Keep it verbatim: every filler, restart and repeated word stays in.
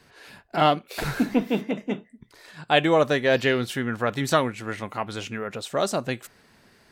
Um, I do want to thank uh, Jay Williams Friedman for our theme song, which is original composition you wrote just for us. I think